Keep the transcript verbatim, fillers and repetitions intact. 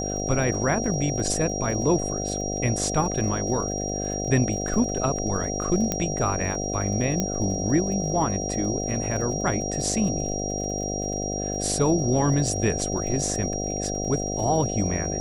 but I'd rather be beset by loafers and stopped in my work than be cooped up where I couldn't be got at by men who really wanted to and had a right to see me. So warm as this were his sympathies with all humanity.